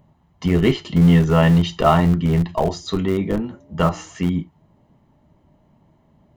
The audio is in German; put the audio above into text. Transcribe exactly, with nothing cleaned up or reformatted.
Die Richtlinie sei nicht dahingehend auszulegen, dass sie